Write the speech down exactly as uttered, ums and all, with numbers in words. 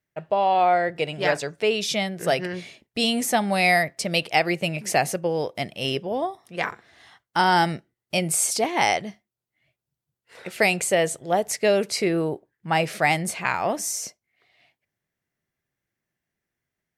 a bar, getting yeah. reservations, mm-hmm. like being somewhere to make everything accessible and able. Yeah. Um. Instead, Frank says, let's go to my friend's house.